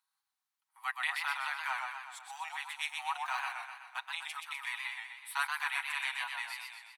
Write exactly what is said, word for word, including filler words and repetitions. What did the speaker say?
ਵੱਡੇ ਸਰ ਦਾ ਘਰ ਸਕੂਲ ਵਿੱਚ ਹੀ ਹੋਣ ਕਾਰਨ ਅੱਧੀ ਛੁੱਟੀ ਵੇਲੇ ਸਰ ਘਰੇ ਚਲੇ ਜਾਂਦੇ ਸੀ।